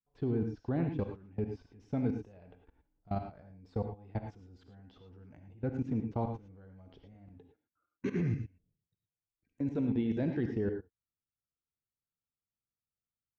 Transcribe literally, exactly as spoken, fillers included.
to his grandchildren. His, his son is dead, uh, and so all he has is his grandchildren, and he doesn't seem to talk to them very much. And in some of these entries here,